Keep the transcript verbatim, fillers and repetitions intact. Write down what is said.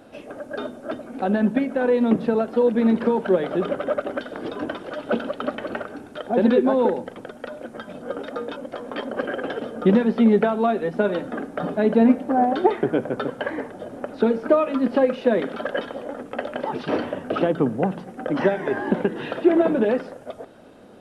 and then beat that in until that's all been incorporated. Then a bit more. You've never seen your dad like this, have you? Hey, Jenny? No. So it's starting to take shape. Shape of what? Exactly. Do you remember this?